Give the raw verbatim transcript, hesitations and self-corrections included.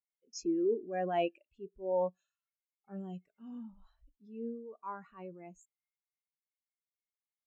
too, where like people are like, oh, you are high risk.